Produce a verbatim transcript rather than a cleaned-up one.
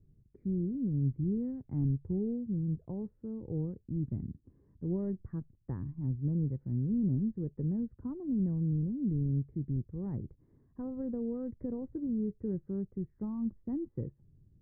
Ki means year, and pu means also or even. The word 밝다 has many different meanings, with the most commonly known meaning being to be bright. However, the word could also be used to refer to strong senses.